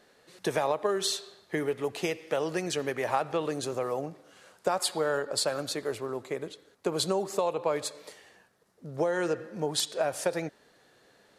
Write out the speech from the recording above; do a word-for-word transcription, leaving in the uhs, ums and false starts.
developers who would locate buildings or maybe had buildings of their own. That's where asylum seekers were located. There was no thought about where the most uh, fitting